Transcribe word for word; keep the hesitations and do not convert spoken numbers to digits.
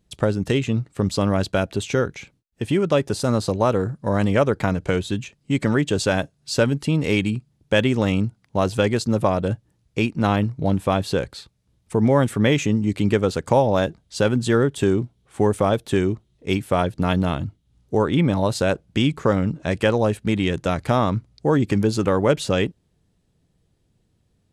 presentation from Sunrise Baptist Church. If you would like to send us a letter or any other kind of postage, you can reach us at seventeen eighty Betty Lane, Las Vegas, Nevada, eight nine one five six. For more information, you can give us a call at seven zero two, four five two, eight five nine nine or email us at b crone at get a life media dot com, or you can visit our website